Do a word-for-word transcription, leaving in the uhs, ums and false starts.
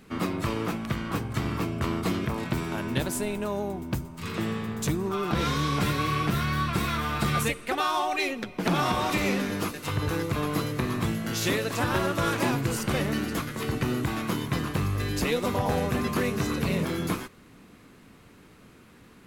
I never say no to a lady. I said, come on in, come on in. Share the time I have to spend till the morning brings the end.